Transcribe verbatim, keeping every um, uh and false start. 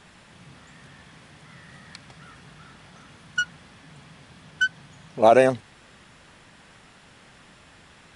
Lá dentro.